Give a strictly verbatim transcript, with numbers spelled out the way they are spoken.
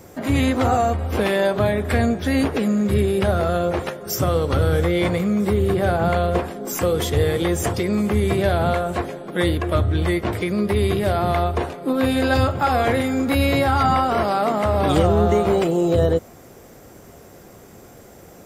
Give up our country India, sovereign India, socialist India, Republic India, we love our India.